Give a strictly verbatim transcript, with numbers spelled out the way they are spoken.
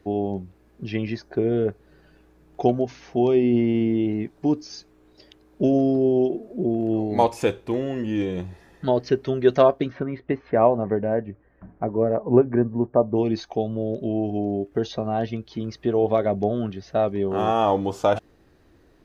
o Gengis Khan, como foi. Putz, o. o Mao Tse Tung. Mao Tse Tung, eu tava pensando em especial, na verdade. Agora, grandes lutadores como o personagem que inspirou o Vagabond, sabe? O... Ah, o Musashi.